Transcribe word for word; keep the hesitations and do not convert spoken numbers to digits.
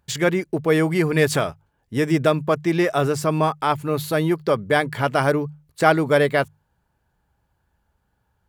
गरी उपयोगी हुनेछ यदि दम्पतीले अझसम्म आफ्नो संयुक्त ब्याङ्क खाताहरू चालु गरेका